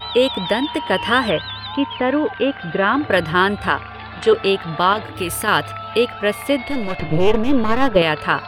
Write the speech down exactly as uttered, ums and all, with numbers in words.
एक दंत कथा है कि तरु एक ग्राम प्रधान था जो एक बाघ के साथ एक प्रसिद्ध मुठभेड़ में मारा गया था।